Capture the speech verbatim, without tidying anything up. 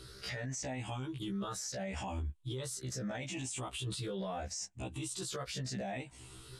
Can stay home, you must stay home. Yes, it's a major disruption to your lives, but this disruption today